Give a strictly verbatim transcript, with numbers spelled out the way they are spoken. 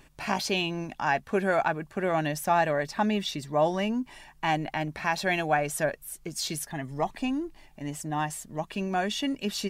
patting. I put her, I would put her on her side or her tummy if she's rolling, and, and pat her in a way so it's, it's she's kind of rocking in this nice rocking motion. If she